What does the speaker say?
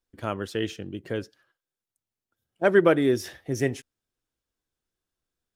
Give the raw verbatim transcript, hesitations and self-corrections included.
conversation, because everybody is is interested